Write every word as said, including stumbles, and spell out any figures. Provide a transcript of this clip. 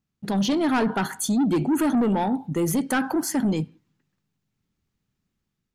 en général partie des gouvernements des États concernés.